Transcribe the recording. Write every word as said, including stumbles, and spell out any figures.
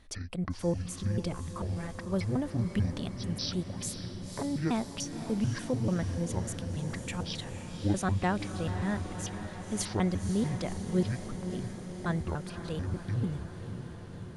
taken before the dead comrade was one of obedience and sweetness, and yet the beautiful woman who was asking him to trust her was undoubtedly earnest. His friend and leader was equally, undoubtedly,